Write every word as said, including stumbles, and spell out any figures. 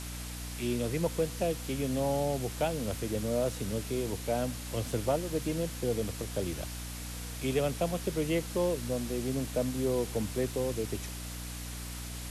Y nos dimos cuenta que ellos no buscaban una feria nueva, sino que buscaban conservar lo que tienen, pero de mejor calidad. Y levantamos este proyecto donde viene un cambio completo de techo.